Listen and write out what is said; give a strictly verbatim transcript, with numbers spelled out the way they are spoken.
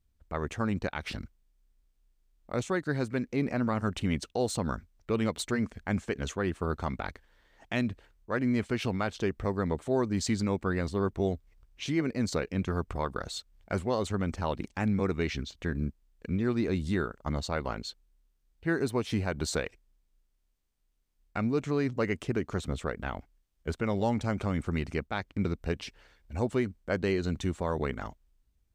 by returning to action. Our striker has been in and around her teammates all summer, building up strength and fitness ready for her comeback. And writing the official matchday program before the season opener against Liverpool, she gave an insight into her progress, as well as her mentality and motivations during nearly a year on the sidelines. Here is what she had to say. "I'm literally like a kid at Christmas right now. It's been a long time coming for me to get back into the pitch, and hopefully that day isn't too far away now.